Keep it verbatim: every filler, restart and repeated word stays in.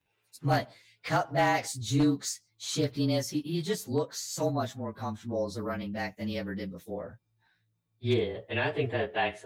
But cutbacks, jukes, shiftiness, he, he just looks so much more comfortable as a running back than he ever did before. Yeah, and I think that backs